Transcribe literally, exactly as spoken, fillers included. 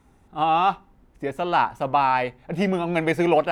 อ๋อเสียสละสบายที่มึงเอาเงินไปซื้อรถ